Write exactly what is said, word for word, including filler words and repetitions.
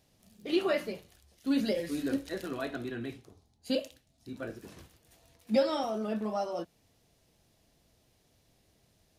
Elijo este. Twizzlers. Twizzlers. Eso lo hay también en México. ¿Sí? Sí, parece que sí. Yo no lo he probado.